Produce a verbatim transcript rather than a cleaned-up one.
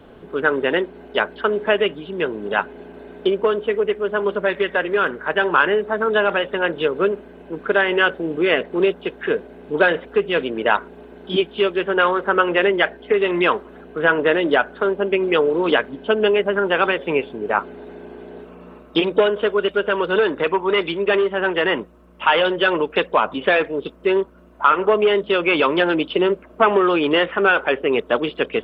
부상자는 약 천팔백이십 명입니다. 인권 최고대표사무소 발표에 따르면 가장 많은 사상자가 발생한 지역은 우크라이나 동부의 도네츠크, 루간스크 지역입니다. 이 지역에서 나온 사망자는 약 칠백 명, 부상자는 약 천삼백 명으로 약 이천 명의 사상자가 발생했습니다. 인권 최고대표사무소는 대부분의 민간인 사상자는 다연장 로켓과 미사일 공습 등 광범위한 지역에 영향을 미치는 폭발물로 인해 사망 발생했다고 지적했습니다.